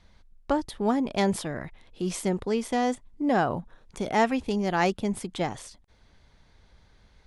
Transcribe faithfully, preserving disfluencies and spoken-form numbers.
but one answerer. He simply says no to everything that I can suggest.